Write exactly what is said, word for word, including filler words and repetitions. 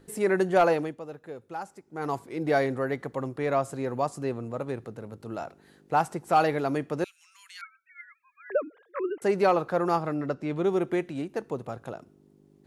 தேசிய நெடுஞ்சாலை அமைப்பதற்கு பிளாஸ்டிக் மேன் ஆஃப் இந்தியா என்று அழைக்கப்படும் பேராசிரியர் வாசுதேவன் வரவேற்பு தெரிவித்துள்ளார். பிளாஸ்டிக் சாலைகள் அமைப்பதில் முன்னோடியாக செய்தியாளர் கருணாகரன் நடத்திய விறுவிறு பேட்டியை தற்போது பார்க்கலாம்.